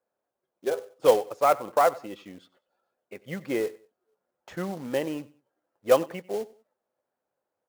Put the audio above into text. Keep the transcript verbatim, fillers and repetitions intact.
Yep. So aside from the privacy issues, if you get too many young people